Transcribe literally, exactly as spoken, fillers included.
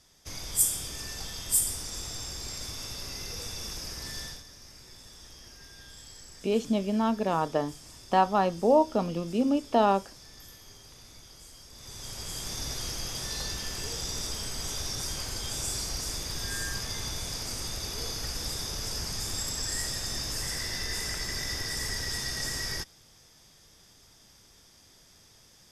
Песня Винограда. Давай боком, любимый, так.